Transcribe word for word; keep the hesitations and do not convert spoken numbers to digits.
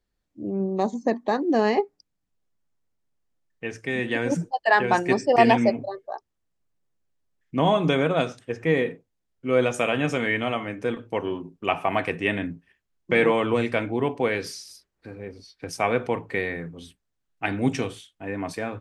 Mm, Vas acertando, ¿eh? Es que ya Es ves, una ya trampa, ves que no se vale hacer tienen... trampa. No, de verdad, es que lo de las arañas se me vino a la mente por la fama que tienen, Ujú. pero lo del canguro, pues, se, se sabe porque pues, hay muchos, hay demasiados.